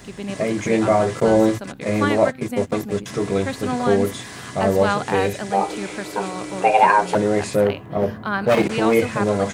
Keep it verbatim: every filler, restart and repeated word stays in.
You've been able to create on some of your client work examples, maybe some personal ones, as well as a link to your personal or anyway, so um, and we also have a link